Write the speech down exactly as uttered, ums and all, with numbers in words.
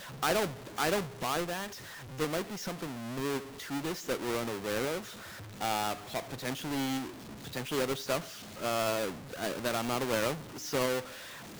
I don't, I don't buy that. There might be something more to this that we're unaware of. Uh, potentially, potentially other stuff uh, that I'm not aware of. So